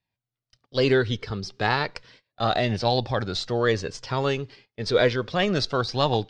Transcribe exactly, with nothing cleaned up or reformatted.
Later, he comes back, uh, and it's all a part of the story as it's telling. And so as you're playing this first level,